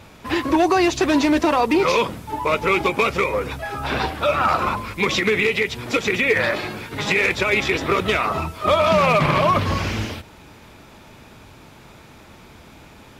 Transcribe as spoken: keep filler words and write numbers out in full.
Długo jeszcze będziemy to robić? No, patrol to patrol. A, musimy wiedzieć, co się dzieje. Gdzie czai się zbrodnia? A!